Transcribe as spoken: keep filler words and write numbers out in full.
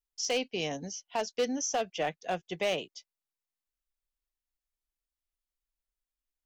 sapiens has been the subject of debate.